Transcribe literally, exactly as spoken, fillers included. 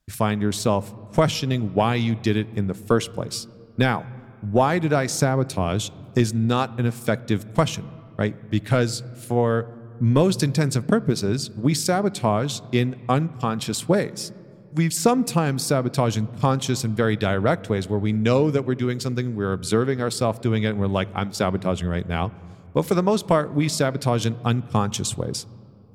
You find yourself questioning why you did it in the first place. Now, why did I sabotage is not an effective question, right? Because for most intents and purposes, we sabotage in unconscious ways. We sometimes sabotage in conscious and very direct ways where we know that we're doing something, we're observing ourselves doing it, and we're like, I'm sabotaging right now. But for the most part, we sabotage in unconscious ways.